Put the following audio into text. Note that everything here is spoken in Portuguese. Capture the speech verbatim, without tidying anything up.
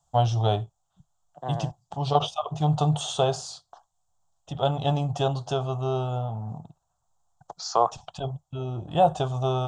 mais joguei. E tipo, Uhum. os jogos estavam- tinham tanto sucesso. Tipo, a, a Nintendo teve de. Só. Tipo, teve de. Yeah, teve de